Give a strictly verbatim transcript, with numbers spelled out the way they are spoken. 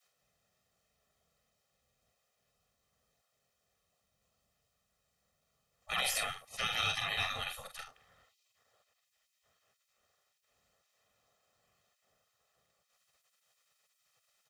Buenísimo, ya quedó terminado con la foto.